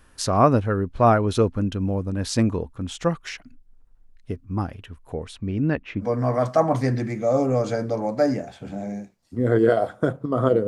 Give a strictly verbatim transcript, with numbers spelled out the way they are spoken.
saw that her reply was open to more than a single construction. It might, of course, mean that she... Pues nos gastamos ciento y pico euros en dos botellas. O sea que... Yeah, yeah. Madre